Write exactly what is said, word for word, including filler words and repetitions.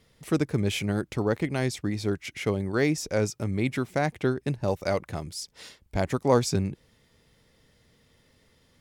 for the commissioner to recognize research showing race as a major factor in health outcomes. Patrick Larson,